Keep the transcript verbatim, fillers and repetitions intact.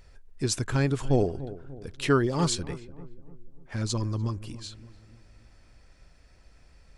is the kind of hold that curiosity has on the monkeys.